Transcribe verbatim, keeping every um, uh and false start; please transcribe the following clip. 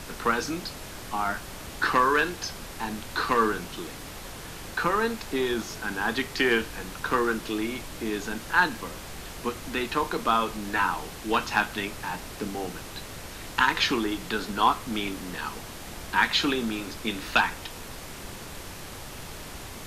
the present, are current and currently. Current is an adjective and currently is an adverb, but they talk about now, what's happening at the moment. Actually does not mean now. Actually means in fact.